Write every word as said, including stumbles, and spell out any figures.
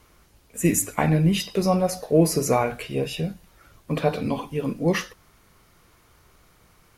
Sie ist eine nicht besonders große Saalkirche und hat noch ihren Ursprung